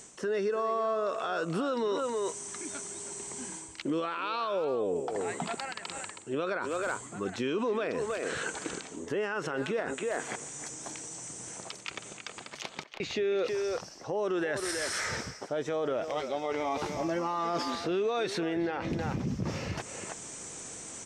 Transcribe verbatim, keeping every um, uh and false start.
常広あズームうわお今から今からもう十分うまい前半さん球や一周ホールです。最初ホール。はい、頑張ります。頑張ります。すごいっすみんな。